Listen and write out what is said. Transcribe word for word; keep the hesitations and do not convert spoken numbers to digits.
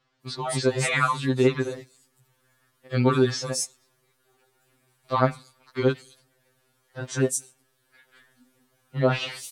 So I say, hey, how's your day today? And what do they say? Fine, good, that's it. You're like,